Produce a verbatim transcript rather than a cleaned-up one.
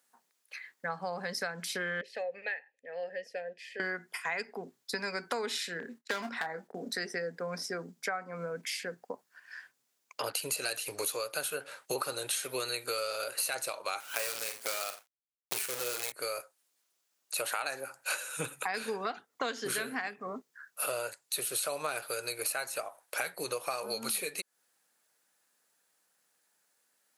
然后很喜欢吃烧麦，然后很喜欢吃排骨，就那个豆豉蒸排骨这些东西，我不知道你有没有吃过。哦，听起来挺不错，但是我可能吃过那个虾饺吧，还有那个你说的那个叫啥来着？排骨，豆豉蒸排骨。呃，就是烧麦和那个虾饺。排骨的话，我不确定。